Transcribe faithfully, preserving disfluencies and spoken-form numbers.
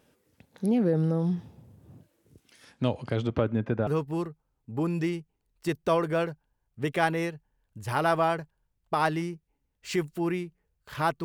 Neviem, no. No, každopádne teda... Jodhpur, boondi, Chittorgarh, Bikaner, Jhalawar, पाली, शिवपुरी, खातु